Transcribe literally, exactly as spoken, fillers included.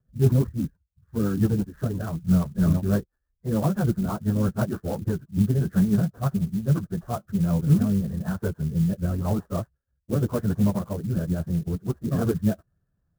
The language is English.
there's no excuse for your business shutting down. No, you know, no. You're right. You know, a lot of times it's not, you know, it's not your fault because you get into training, you're not talking, you've never been taught P and L and mm-hmm. accounting and, and assets and, and net value and all this stuff. One of the questions that came up on a call that you had, you asked me, what's the average net